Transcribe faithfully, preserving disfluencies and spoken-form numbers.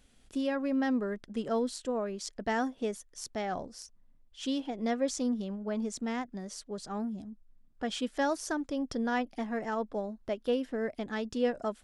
Thea remembered the old stories about his spells. She had never seen him when his madness was on him, but she felt something tonight at her elbow that gave her an idea of